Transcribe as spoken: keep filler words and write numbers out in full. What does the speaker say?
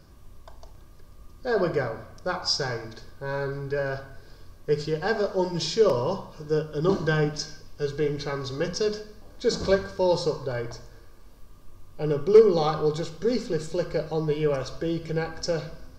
There we go, that's saved. And uh, if you're ever unsure that an update has been transmitted, just click Force Update and a blue light will just briefly flicker on the U S B connector,